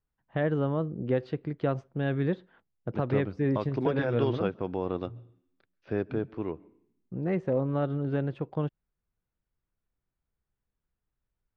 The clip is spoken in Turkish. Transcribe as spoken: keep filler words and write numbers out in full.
her zaman gerçeklik yansıtmayabilir. Ya, E tabii tabii. hepsi için Aklıma geldi o söylemiyorum bunu. sayfa bu arada. F P Pro. Neyse, onların üzerine çok